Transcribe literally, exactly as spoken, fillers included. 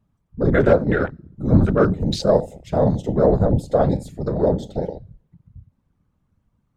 Later that year, Gunzburg himself challenged Wilhelm Steinitz for the world title.